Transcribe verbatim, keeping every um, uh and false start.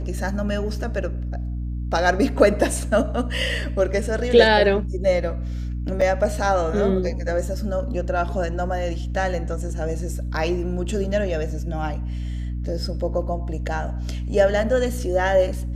quizás no me gusta, pero pagar mis cuentas, ¿no? Porque es horrible claro. estar sin dinero. Me ha pasado, ¿no? Mm. Porque a veces uno, yo trabajo de nómada digital, entonces a veces hay mucho dinero y a veces no hay. Entonces es un poco complicado. Y hablando de ciudades,